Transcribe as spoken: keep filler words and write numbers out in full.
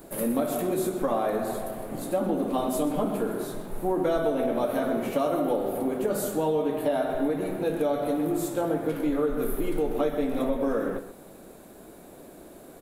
and much to his surprise, stumbled upon some hunters who were babbling about having shot a wolf who had just swallowed a cat, who had eaten a duck, and whose stomach could be heard the feeble piping of a bird.